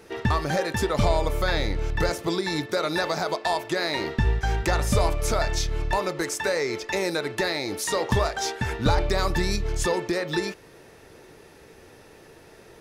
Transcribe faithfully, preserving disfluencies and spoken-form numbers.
I'm headed to the Hall of Fame. Best believe that I'll never have an off game. Got a soft touch on the big stage, end of the game, so clutch. Lockdown D, so deadly.